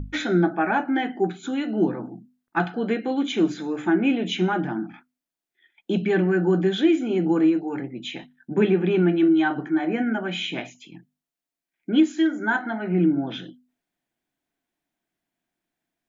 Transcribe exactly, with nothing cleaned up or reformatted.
на парадное купцу Егорову, откуда и получил свою фамилию Чемоданов. И первые годы жизни Егора Егоровича были временем необыкновенного счастья. Ни сын знатного вельможи,